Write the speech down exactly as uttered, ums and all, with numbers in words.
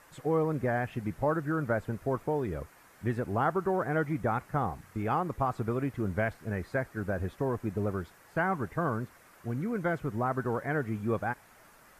Oil and gas should be part of your investment portfolio. Visit Labrador Energy dot com. Beyond the possibility to invest in a sector that historically delivers sound returns, when you invest with Labrador Energy, you have access